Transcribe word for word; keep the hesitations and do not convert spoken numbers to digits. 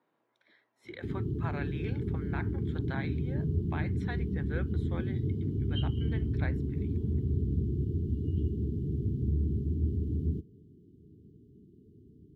Sie erfolgt parallel vom Nacken zur Taille, beidseitig der Wirbelsäule in überlappenden Kreisbewegungen.